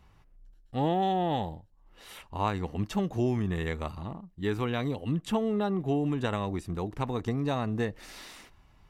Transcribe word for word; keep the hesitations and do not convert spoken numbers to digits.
어. 아, 이거 엄청 고음이네, 얘가. 예솔양이 엄청난 고음을 자랑하고 있습니다. 옥타브가 굉장한데,